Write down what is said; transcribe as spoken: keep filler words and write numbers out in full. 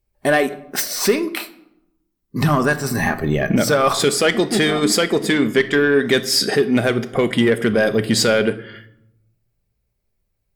And I think no, that doesn't happen yet. No. So so cycle two, cycle two, Victor gets hit in the head with the pokey after that, like you said.